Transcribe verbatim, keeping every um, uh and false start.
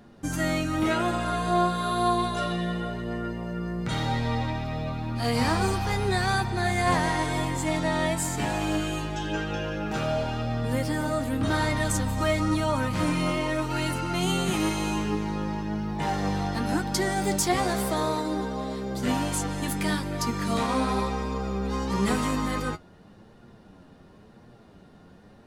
I open up my eyes and I see little reminders of when you're here with me. I'm hooked to the telephone, please, you've got to call. I know you never